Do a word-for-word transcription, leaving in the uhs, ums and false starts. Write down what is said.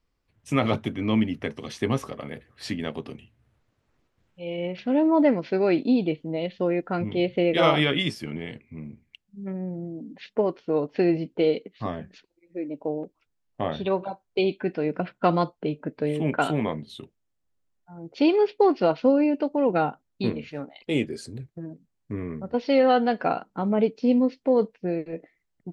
つながってて飲みに行ったりとかしてますからね。不思議なことに。えー、それもでもすごいいいですね。そういう関係うん。性が。いやいや、いいですよね。うん。うん、スポーツを通じて、そ、はい。そういうふうにこう、はい。広がっていくというか、深まっていくというそう、そか、うなんですよ。うんチームスポーツはそういうところがいいでうん。すよね。いいですね。うん。うん。私はなんか、あんまりチームスポーツ